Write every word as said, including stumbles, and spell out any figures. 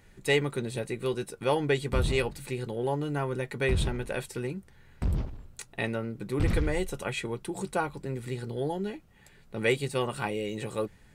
thema kunnen zetten. Ik wil dit wel een beetje baseren op de Vliegende Hollander. Nou we lekker bezig zijn met de Efteling. En dan bedoel ik ermee dat als je wordt toegetakeld in de Vliegende Hollander. Dan weet je het wel, dan ga je in zo'n groot...